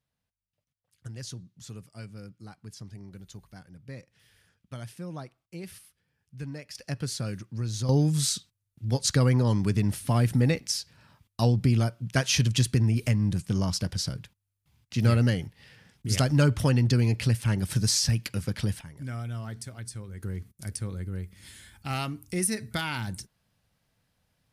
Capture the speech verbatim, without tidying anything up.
and this will sort of overlap with something I'm going to talk about in a bit, but I feel like if the next episode resolves what's going on within five minutes, I'll be like, that should have just been the end of the last episode. Do you know yeah. what I mean? There's yeah. like no point in doing a cliffhanger for the sake of a cliffhanger. No, no, I, t- I totally agree. I totally agree. Um, is it bad